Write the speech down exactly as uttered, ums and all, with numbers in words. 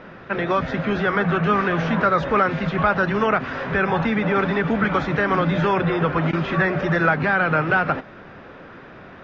Negozi chiusi a mezzogiorno e uscita da scuola anticipata di un'ora per motivi di ordine pubblico. Si temono disordini dopo gli incidenti della gara d'andata.